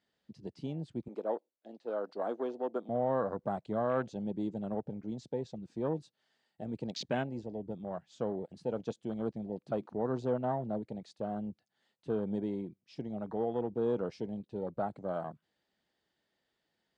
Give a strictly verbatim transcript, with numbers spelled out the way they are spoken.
into the teens, we can get out into our driveways a little bit more, or backyards, and maybe even an open green space on the fields, and we can expand these a little bit more. So instead of just doing everything in little tight quarters there now, now we can extend to maybe shooting on a goal a little bit, or shooting to the back of a